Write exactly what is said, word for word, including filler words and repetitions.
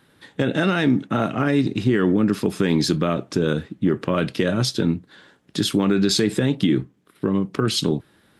And and I'm uh, I hear wonderful things about uh, your podcast, and just wanted to say thank you from a personal